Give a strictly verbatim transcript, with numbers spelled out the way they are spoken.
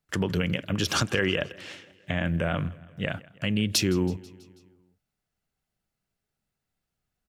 comfortable doing it. I'm just not there yet. And um, yeah, I need to